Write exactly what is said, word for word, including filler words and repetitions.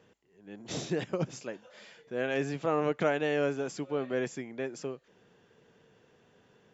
and then I was like, then I was in front of a crowd and then it was like super embarrassing then so